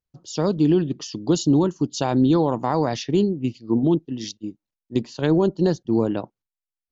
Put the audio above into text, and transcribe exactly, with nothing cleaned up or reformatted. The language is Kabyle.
Besεud ilul deg useggas n walef u tesεemya u ṛebεa u εecrin deg tgemmunt n Lejdid, deg tɣiwant n At Dwala.